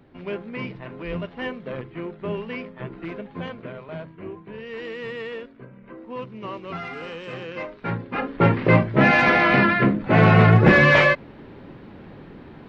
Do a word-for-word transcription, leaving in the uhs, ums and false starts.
With me, and we'll attend their jubilee and see them spend their last rupees putting on the Ritz.